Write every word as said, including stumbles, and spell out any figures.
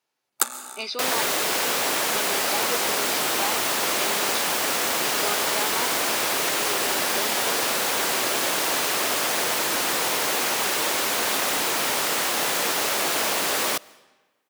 Es una especie principal